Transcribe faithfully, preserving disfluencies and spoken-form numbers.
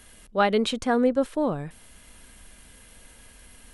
Why didn't you tell me before?